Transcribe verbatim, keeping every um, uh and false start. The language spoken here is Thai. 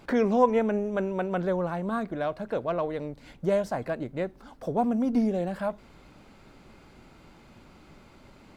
คือโลกนี้มันมันมันมันเลวร้ายมากอยู่แล้วถ้าเกิดว่าเรายังแย่ใส่กันอีกเนี่ยผมว่ามันไม่ดีเลยนะครับ